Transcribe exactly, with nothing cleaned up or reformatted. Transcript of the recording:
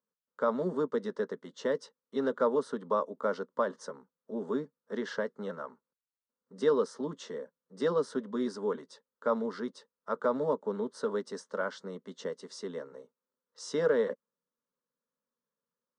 Кому выпадет эта печать и на кого судьба укажет пальцем, увы, решать не нам. Дело случая, дело судьбы изволить, кому жить, а кому окунуться в эти страшные печати Вселенной. Серое